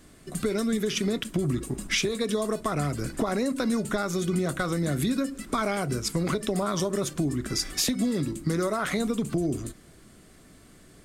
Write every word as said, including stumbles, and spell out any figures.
Recuperando o investimento público. Chega de obra parada. quarenta mil casas do Minha Casa Minha Vida paradas. Vamos retomar as obras públicas. Segundo, melhorar a renda do povo.